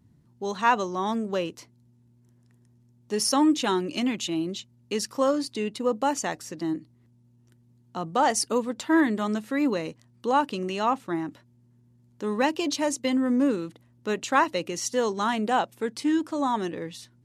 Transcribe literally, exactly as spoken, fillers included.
We'll have a long wait. The Songjiang interchange is closed due to a bus accident. A bus overturned on the freeway, blocking the off-ramp. The wreckage has been removed, but traffic is still lined up for two kilometers.